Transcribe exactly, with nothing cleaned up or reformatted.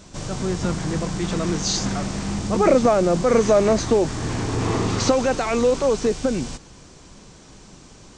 اخويا صافي لي بربيت راه ما زدتش صحاب برزانه برزانه ستوب السوقه تاع اللوطو سي فن